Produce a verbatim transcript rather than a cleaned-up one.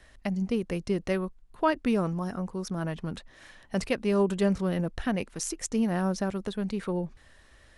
And indeed they did. They were quite beyond my uncle's management, and kept the older gentleman in a panic for sixteen hours out of the twenty-four.